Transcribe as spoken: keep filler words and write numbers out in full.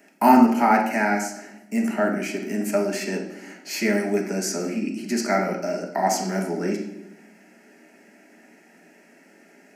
on the podcast, in partnership, in fellowship, sharing with us. So he, he just got an awesome revelation.